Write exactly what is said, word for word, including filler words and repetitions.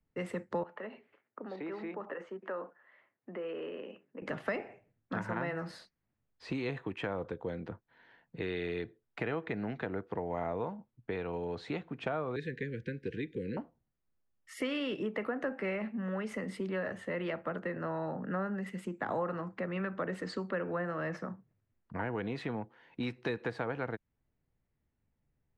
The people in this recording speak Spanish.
de ese postre, como sí, que un sí. postrecito de, de café, más Ajá. o menos. Sí, he escuchado, te cuento. Eh, creo que nunca lo he probado, pero sí he escuchado, dicen que es bastante rico, ¿no? Sí, y te cuento que es muy sencillo de hacer y aparte no, no necesita horno, que a mí me parece súper bueno eso. Ay, buenísimo. ¿Y te, te sabes la receta?